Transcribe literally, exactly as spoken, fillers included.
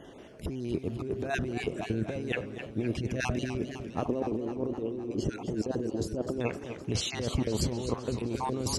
في باب البيع من كتاب الروض المرضي شرح زاد المستقنع للشيخ منصور بن يونس